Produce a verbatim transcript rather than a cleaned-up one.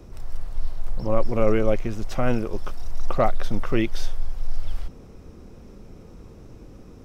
What I, what I really like is the tiny little cracks and creaks.